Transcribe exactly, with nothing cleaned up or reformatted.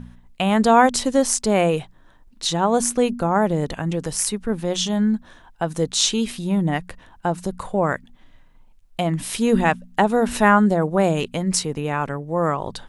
and are to this day jealously guarded under the supervision of the chief eunuch of the court, and few have ever found their way into the outer world.